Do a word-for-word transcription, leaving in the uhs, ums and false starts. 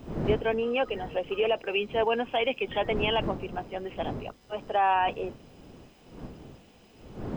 de otro niño que nos refirió a la provincia de Buenos Aires que ya tenía la confirmación de sarampión. Nuestra eh,